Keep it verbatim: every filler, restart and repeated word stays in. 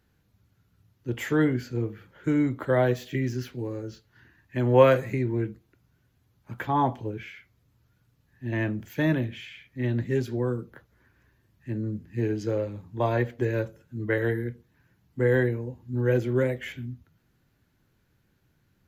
the truth of who Christ Jesus was and what he would accomplish and finish in his work, in his uh, life, death, and burial, burial and resurrection.